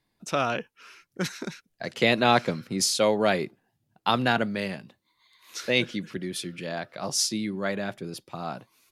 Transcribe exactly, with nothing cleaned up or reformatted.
That's high. I can't knock him. He's so right. I'm not a man. Thank you, producer Jack. I'll see you right after this pod.